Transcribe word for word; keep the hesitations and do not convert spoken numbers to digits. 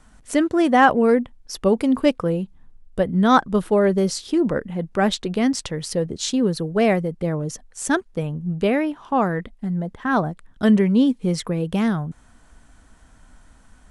Simply that word, spoken quickly, but not before this Hubert had brushed against her so that she was aware that there was something very hard and metallic underneath his gray gown.